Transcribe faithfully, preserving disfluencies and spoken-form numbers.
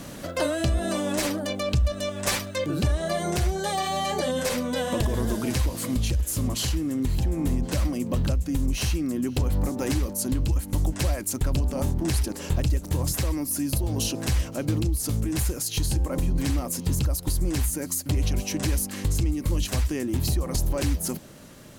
По городу грехов мчатся машины, в них юные дамы и богатые мужчины. Любовь продается, любовь покупается, кого-то отпустят, а те, кто останутся из золушек, обернутся в принцесс. Часы пробьют двенадцать, и сказку сменит секс. Вечер чудес сменит ночь в отеле, и все растворится.